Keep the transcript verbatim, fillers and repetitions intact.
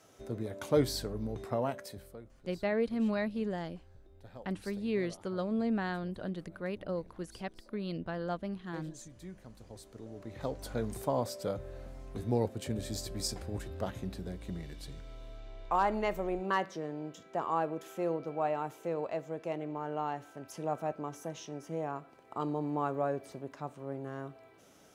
There'll be a closer and more proactive focus. They buried him where he lay, and for years the lonely mound under the great oak was kept green by loving hands. Patients who do come to hospital will be helped home faster, with more opportunities to be supported back into their community. I never imagined that I would feel the way I feel ever again in my life until I've had my sessions here. I'm on my road to recovery now.